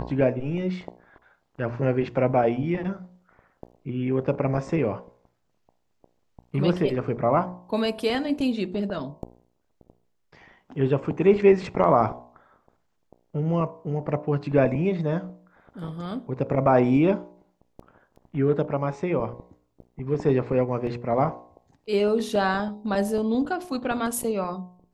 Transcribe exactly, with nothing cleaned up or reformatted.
de Galinhas, já fui uma vez pra Bahia e outra pra Maceió. E Como é que você, já é? foi pra lá? Como é que é? Não entendi, perdão. Eu já fui três vezes pra lá. Uma, uma para Porto de Galinhas, né? Aham. Outra pra Bahia e outra pra Maceió. E você, já foi alguma vez pra lá? Eu já, mas eu nunca fui para Maceió.